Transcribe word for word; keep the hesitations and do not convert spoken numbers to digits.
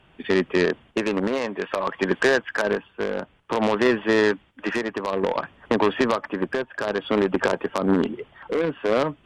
diferite evenimente sau activități care să promoveze diferite valori, inclusiv activități care sunt dedicate familiei. Însă,